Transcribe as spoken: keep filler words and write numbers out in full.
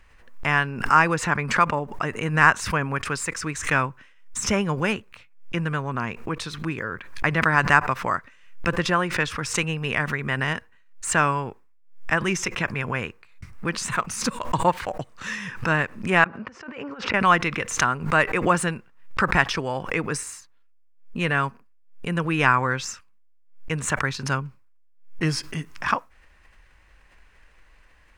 And I was having trouble in that swim, which was six weeks ago, staying awake in the middle of the night, which is weird. I never had that before. But the jellyfish were stinging me every minute. So at least it kept me awake, which sounds so awful. But yeah, so the English Channel, I did get stung, but it wasn't perpetual. It was, you know, in the wee hours in the separation zone. Is it, how...